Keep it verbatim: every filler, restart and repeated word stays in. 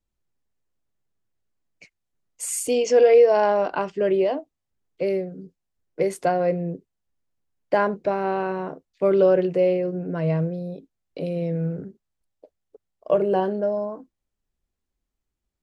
Sí, solo he ido a, a Florida. Eh, He estado en Tampa, Fort Lauderdale, Miami, em, Orlando